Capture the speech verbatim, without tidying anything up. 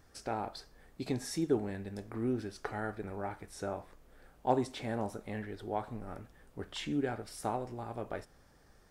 stops, you can see the wind in the grooves it's carved in the rock itself. All these channels that Andrea is walking on were chewed out of solid lava by